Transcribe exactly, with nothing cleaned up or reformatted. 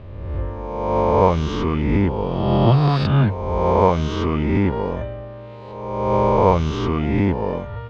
Unbelievable. Unbelievable. Unbelievable.